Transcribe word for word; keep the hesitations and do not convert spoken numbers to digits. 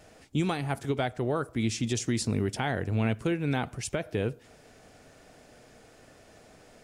You might have to go back to work because she just recently retired. And when I put it in that perspective,